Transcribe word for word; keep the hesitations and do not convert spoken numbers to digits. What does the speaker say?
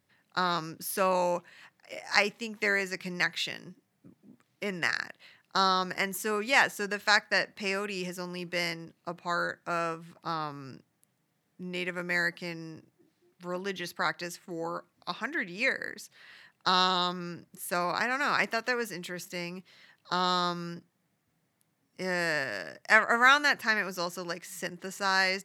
Um, so I think there is a connection in that. Um, and so, yeah, so the fact that peyote has only been a part of um, Native American religious practice for a hundred years. Um, so I don't know. I thought that was interesting. Um, uh, around that time, it was also like synthesized